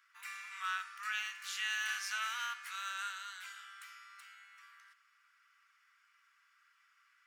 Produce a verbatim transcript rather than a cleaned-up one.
My bridges are burned.